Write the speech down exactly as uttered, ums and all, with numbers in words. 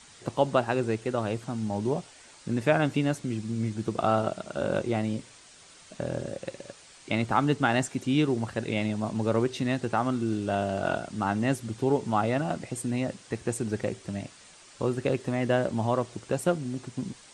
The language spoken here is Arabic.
يتقبل حاجه زي كده وهيفهم الموضوع، لان فعلا في ناس مش مش بتبقى آه، يعني آه، يعني اتعاملت مع ناس كتير وما خل... يعني ما ما جربتش ان هي تتعامل آه، مع الناس بطرق معينه بحيث ان هي تكتسب ذكاء اجتماعي. هو الذكاء الاجتماعي ده مهاره بتكتسب، ممكن